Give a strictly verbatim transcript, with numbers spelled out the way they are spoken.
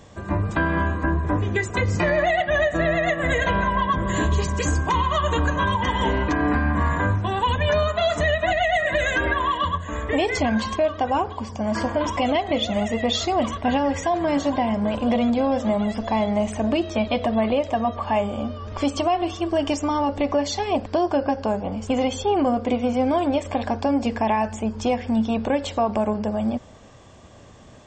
Вечером четвёртого августа на Сухумской набережной завершилось, пожалуй, самое ожидаемое и грандиозное музыкальное событие этого лета в Абхазии. К фестивалю «Хибла Гизмава приглашает» долго готовились. Из России было привезено несколько тонн декораций, техники и прочего оборудования.